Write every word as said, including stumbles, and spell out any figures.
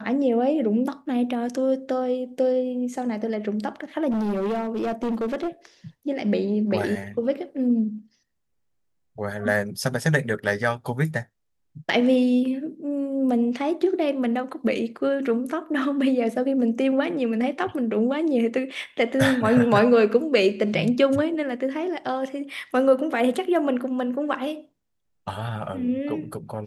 hỏi nhiều ấy, rụng tóc này, trời, tôi tôi tôi sau này tôi lại rụng tóc khá là nhiều do do tiêm Covid ấy, với lại bị bị Wow, Covid ấy. Ừ. wow là sao bạn xác định được là do Covid ta? Tại vì ừ, mình thấy trước đây mình đâu có bị cứ rụng tóc đâu, bây giờ sau khi mình tiêm quá nhiều mình thấy tóc mình rụng quá nhiều thì tôi, tại tôi mọi mọi người cũng bị tình trạng chung ấy, nên là tôi thấy là ờ thì mọi người cũng vậy thì chắc do mình cùng mình cũng vậy. À, ừ, cũng Ừ. cũng có